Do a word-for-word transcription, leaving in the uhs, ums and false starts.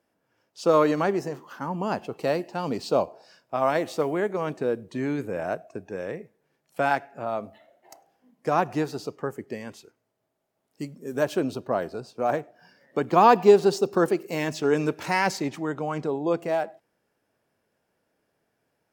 So you might be saying, how much? Okay, tell me. So, all right, so we're going to do that today. In fact, um, God gives us a perfect answer. He, that shouldn't surprise us, right? But God gives us the perfect answer in the passage we're going to look at